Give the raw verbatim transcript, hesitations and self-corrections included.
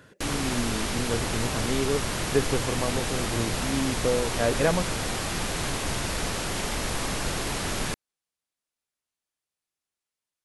y igual que tienes amigos, después formamos un grupito, o sea, éramos